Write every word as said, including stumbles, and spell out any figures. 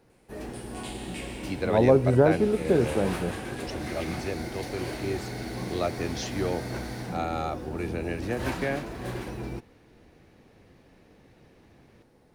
I treballem, per tant, centralitzem tot el que és l'atenció a pobresa energètica,